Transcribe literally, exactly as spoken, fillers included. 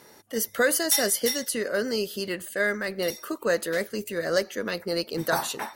This process has hitherto only heated ferromagnetic cookware directly through electromagnetic induction.